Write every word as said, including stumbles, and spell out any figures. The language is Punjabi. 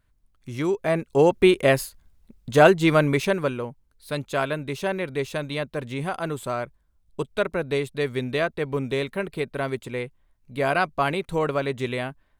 U N O P S ਜਲ ਜੀਵਨ ਮਿਸ਼ਨ ਵੱਲੋਂ ਸੰਚਾਲਨ ਦਿਸ਼ਾ ਨਿਰਦੇਸ਼ਾਂ ਦੀਆਂ ਤਰਜੀਹਾਂ ਅਨੁਸਾਰ ਉੱਤਰ ਪ੍ਰਦੇਸ਼ ਦੇ ਵਿੰਧਯਾ ਤੇ ਬੁੰਦੇਲਖੰਡ ਖੇਤਰਾਂ ਵਿਚਲੇ ਗਿਆਰਾਂ ਪਾਣੀ ਥੋੜ ਵਾਲੇ ਜ਼ਿਲ੍ਹਿਆਂ